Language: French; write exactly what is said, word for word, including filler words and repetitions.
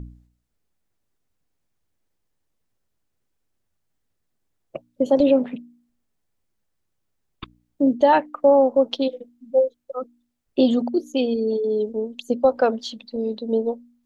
C'est ça les gens plus. D'accord, ok. Bon, et du coup, c'est c'est quoi comme type de, de maison?